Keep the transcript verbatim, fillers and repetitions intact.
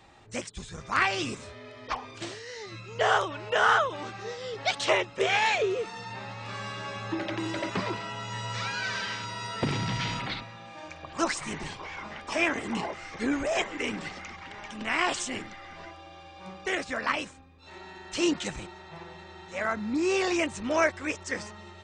Takes to survive! No, no! It can't be! Look, Stimpy. Tearing, rending, gnashing. There's your life. Think of it. There are millions more creatures